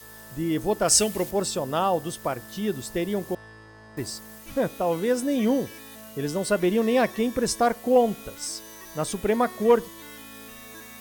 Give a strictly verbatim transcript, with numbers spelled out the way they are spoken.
de votação proporcional dos partidos teriam contas? Talvez nenhum. Eles não saberiam nem a quem prestar contas na Suprema Corte.